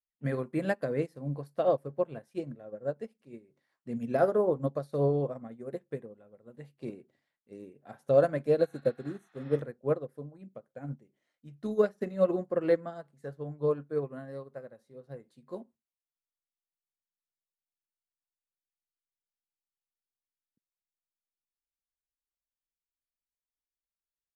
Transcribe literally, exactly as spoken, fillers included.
Me golpeé en la cabeza, en un costado, fue por la sien. La verdad es que de milagro no pasó a mayores, pero la verdad es que eh, hasta ahora me queda la cicatriz, tengo el recuerdo, fue muy impactante. ¿Y tú has tenido algún problema, quizás un golpe o una anécdota graciosa de chico?